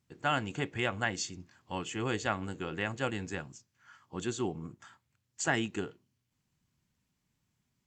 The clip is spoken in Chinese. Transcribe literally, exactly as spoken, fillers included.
当然你可以培养耐心哦，学会像那个雷洋教练这样子，哦，就是我们在一个